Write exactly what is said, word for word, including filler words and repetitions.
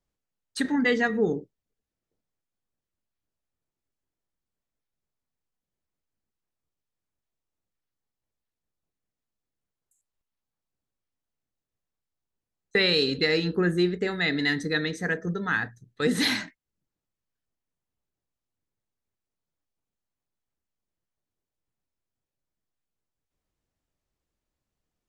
Tipo um déjà vu. Sei, daí, inclusive tem um meme, né? Antigamente era tudo mato. Pois é.